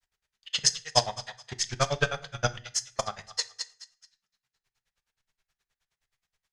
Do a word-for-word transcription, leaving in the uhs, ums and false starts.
His heart is louder than his light.